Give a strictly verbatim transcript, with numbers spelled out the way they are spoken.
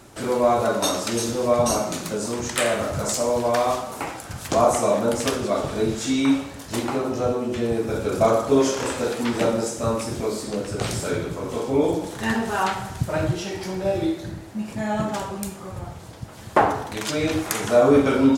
Dagmar Zvěřová, Martin Bezouška, Jana Kasalová, Václav Mencel, Ivan Krejčí, ředitel úřadu inženýr Petr Bartoš, ostatní zaměstnanci, prosím, ať se představí do protokolu. Danová. František Čunderík. Michaela Váborníková. Děkuji. Zahajuji první